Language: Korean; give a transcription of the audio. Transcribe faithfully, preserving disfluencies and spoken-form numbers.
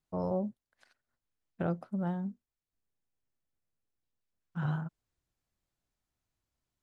어, 그렇구나. 아,